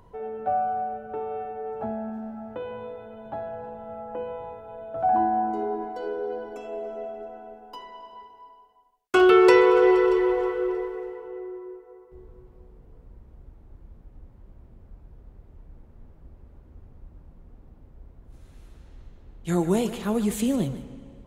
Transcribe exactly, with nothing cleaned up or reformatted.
You're awake. How are you feeling?